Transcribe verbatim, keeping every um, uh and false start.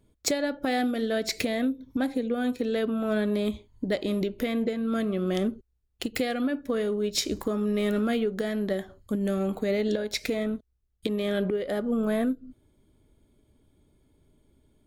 Cal apaya me loc ken ma kilwongo ki leb munu ni The Independent Monument kiketo me poyo wic i kom nino ma Uganda onongo kwede loc ken i nino dwe abungwen